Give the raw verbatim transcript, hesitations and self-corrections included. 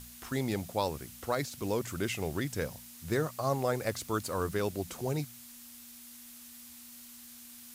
Premium quality, priced below traditional retail. Their online experts are available twenty